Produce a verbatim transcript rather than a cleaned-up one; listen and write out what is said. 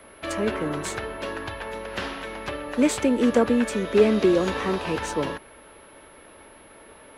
Tokens. Listing E W T B N B on PancakeSwap.